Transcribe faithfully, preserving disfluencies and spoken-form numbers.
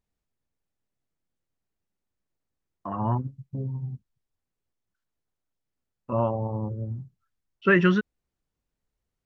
哦哦，所以就是